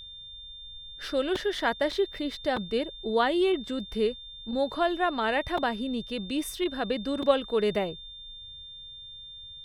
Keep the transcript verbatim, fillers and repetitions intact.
ষোলোশো সাতাশি খ্রিষ্টাব্দের ওয়াইয়ের যুদ্ধে মুঘলরা মারাঠা বাহিনীকে বিশ্রীভাবে দুর্বল করে দেয়।